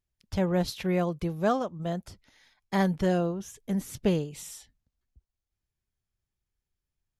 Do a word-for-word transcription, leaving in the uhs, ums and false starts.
terrestrial development and those in space.